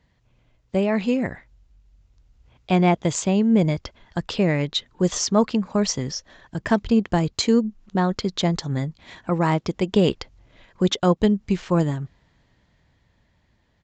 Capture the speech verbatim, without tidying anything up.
They are here. And at the same minute a carriage with smoking horses, accompanied by two mounted gentlemen, arrived at the gate, which opened before them.